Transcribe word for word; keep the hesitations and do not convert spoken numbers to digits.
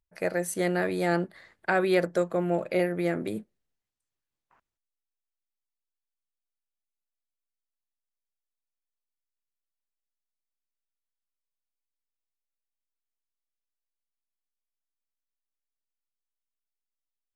que recién habían abierto como Airbnb.